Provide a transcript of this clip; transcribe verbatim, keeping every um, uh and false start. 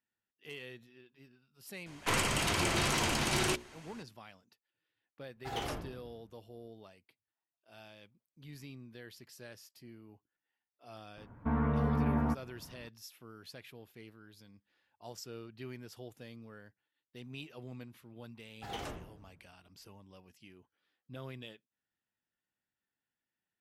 it, it, it, the same. It weren't as violent, but they were still the whole like uh, using their success to uh, hold it over others' heads for sexual favors, and also doing this whole thing where they meet a woman for one day and they say, "Oh my God, I'm so in love with you," knowing that